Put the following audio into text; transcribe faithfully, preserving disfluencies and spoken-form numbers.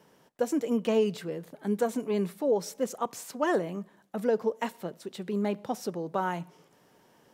doesn't engage with and doesn't reinforce this upswelling of local efforts which have been made possible by